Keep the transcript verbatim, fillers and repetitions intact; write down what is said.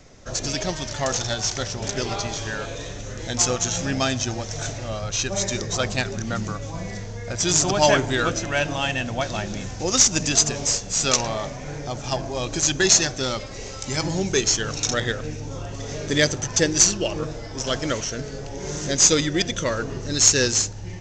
Because it comes with cards that has special abilities here, and so it just reminds you what uh, ships do, because I can't remember. Uh, so this so is the Polyvere. What's the red line and the white line mean? Well, this is the distance. So, uh, of how well, because you basically have to, you have a home base here, right here. Then you have to pretend this is water. It's like an ocean, and so you read the card, and it says,